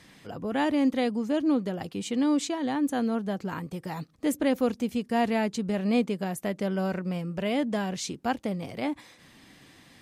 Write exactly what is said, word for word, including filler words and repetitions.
Colaborare între guvernul de la Chișinău și Alianța Nord-Atlantică. Despre fortificarea cibernetică a statelor membre, dar și partenere,